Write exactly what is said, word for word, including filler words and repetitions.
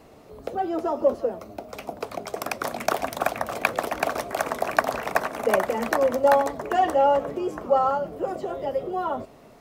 Soyons en conscience. C'est un tournant de notre histoire. Vous chantez avec moi.